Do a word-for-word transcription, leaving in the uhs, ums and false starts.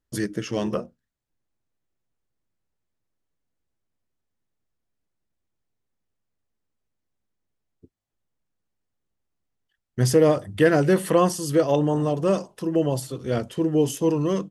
vaziyette şu anda. Mesela genelde Fransız ve Almanlarda turbo masraf, yani turbo sorunu